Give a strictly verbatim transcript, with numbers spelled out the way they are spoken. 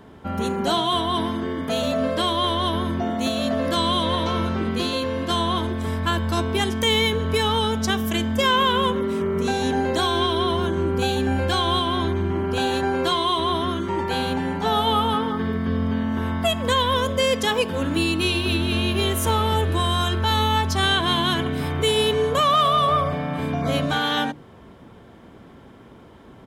Din don, din don, din don, din don, accoppia al tempio ci affrettiam. Din don, din don, din don, din don, din don, di già i culmini il sol vuol baciar. Din don, le mani